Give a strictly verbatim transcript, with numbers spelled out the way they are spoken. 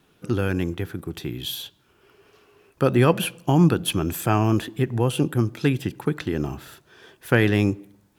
learning difficulties. But the Ombudsman found it wasn't completed quickly enough, failing